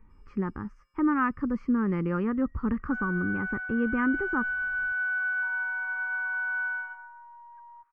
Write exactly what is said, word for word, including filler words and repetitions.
Çilebez. Hemen arkadaşını öneriyor. Ya diyor para kazandım gel sen. Airbnb'de zaten